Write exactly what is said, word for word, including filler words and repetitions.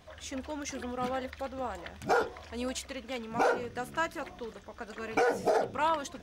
Щенком еще замуровали в подвале. Они его четыре дня не могли достать оттуда, пока договорились с правой, чтобы